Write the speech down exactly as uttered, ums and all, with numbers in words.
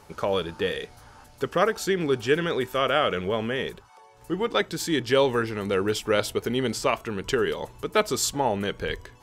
and call it a day. The products seem legitimately thought out and well made. We would like to see a gel version of their wrist rest with an even softer material, but that's a small nitpick.